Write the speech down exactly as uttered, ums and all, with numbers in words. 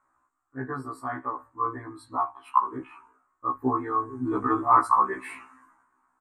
It is the site of Williams Baptist College, a four-year liberal arts college.